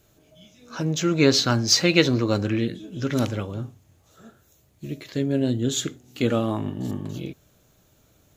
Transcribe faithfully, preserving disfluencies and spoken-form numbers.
한 줄기에서 한 세 개 정도가 늘, 늘어나더라고요. 이렇게 되면은 여섯 개랑